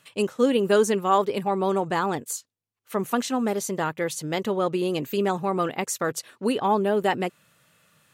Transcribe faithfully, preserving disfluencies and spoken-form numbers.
including those involved in hormonal balance. From functional medicine doctors to mental well-being and female hormone experts, we all know that med-